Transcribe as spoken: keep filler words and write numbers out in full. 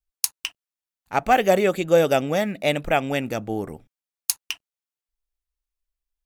apar gariyo kigoyo gang'wen en prang'wen gaboro.